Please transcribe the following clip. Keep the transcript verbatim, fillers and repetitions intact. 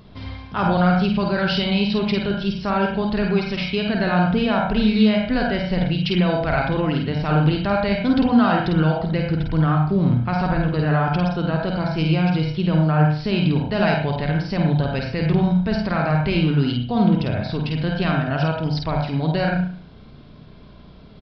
Abonații Făgărășenei, societății Salco, trebuie să știe că de la întâi aprilie plătesc serviciile operatorului de salubritate într-un alt loc decât până acum. Asta pentru că de la această dată caseria își deschide un alt sediu. De la Ecoterm se mută peste drum, pe strada Teiului. Conducerea societății a amenajat un spațiu modern